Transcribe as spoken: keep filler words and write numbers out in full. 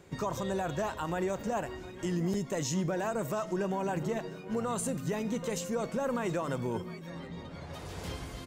Korxonalarda amaliyotlar, ilmiy tajribalar va ulamolarga munosib yangi kashfiyotlar maydoni bu.